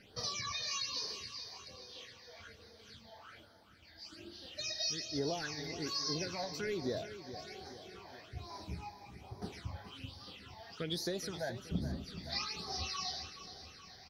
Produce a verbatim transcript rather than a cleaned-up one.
You like you get all to read yet? Can I just say something?